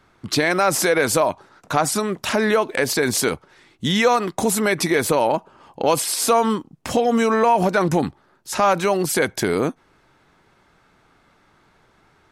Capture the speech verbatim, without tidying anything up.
제나셀에서 가슴 탄력 에센스, 이연 코스메틱에서 어썸 포뮬러 화장품 사 종 세트,